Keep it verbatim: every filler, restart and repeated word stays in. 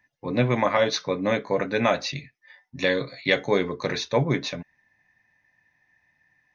Вони вимагають складної координації, для якої використовуються